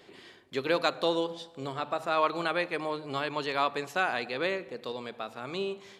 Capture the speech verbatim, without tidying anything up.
Yo creo que a todos nos ha pasado alguna vez que hemos, nos hemos llegado a pensar, hay que ver que todo me pasa a mí,